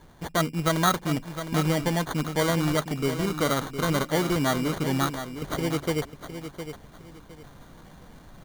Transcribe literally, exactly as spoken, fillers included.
Pan Iwan Martin mówią pomocnik Polonii Jakub Wilk oraz trener Odry Mariusz Ruma.